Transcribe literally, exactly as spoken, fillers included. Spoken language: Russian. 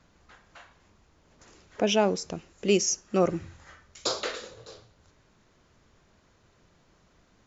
пожалуйста плиз норм